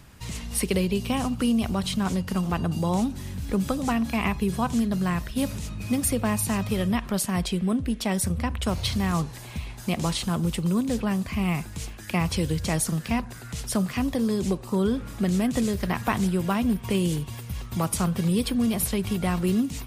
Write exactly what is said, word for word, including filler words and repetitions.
សេចក្តីរាយការណ៍អំពីអ្នកបោះឆ្នោតនៅក្រុងបាត់ដំបងរំពឹងបានការអភិវឌ្ឍមានតម្លាភាពនិងសេវាសាធារណៈប្រសើរជាងមុនពីចៅសង្កាត់ជាប់ឆ្នោតអ្នកបោះឆ្នោតមួយចំនួនលើកឡើងថាការជ្រើសរើសចៅសង្កាត់សំខាន់ទៅលើបុគ្គលមិនមែនទៅលើគណៈបកនយោបាយនោះទេបទសន្ទនាជាមួយអ្នកស្រីធីតាវិន